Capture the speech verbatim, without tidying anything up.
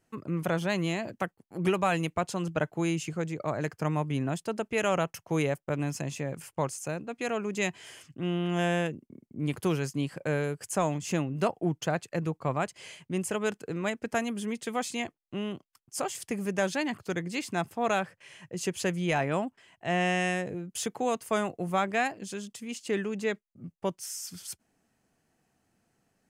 wrażenie, tak globalnie patrząc, brakuje, jeśli chodzi o elektromobilność. To dopiero raczkuje w pewnym sensie w Polsce. Dopiero ludzie, niektórzy z nich chcą się douczać, edukować. Więc Robert, moje pytanie brzmi, czy właśnie coś w tych wydarzeniach, które gdzieś na forach się przewijają, e, przykuło twoją uwagę, że rzeczywiście ludzie pod